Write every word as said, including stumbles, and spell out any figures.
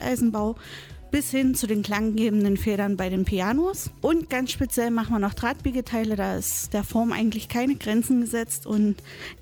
Gusseisenbau bis hin zu den klanggebenden Federn bei den Pianos. Und ganz speziell machen wir noch Drahtbiegeteile, da ist der Form eigentlich keine Grenzen gesetzt und